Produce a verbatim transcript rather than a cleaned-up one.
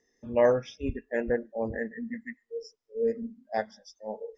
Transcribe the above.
largely dependent on an individual's ability to access knowledge.